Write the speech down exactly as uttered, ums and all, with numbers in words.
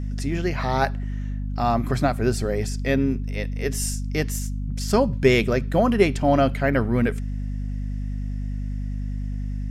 It's usually hot. Um, of course, not for this race. And it, it's it's so big. Like, going to Daytona kind of ruined it.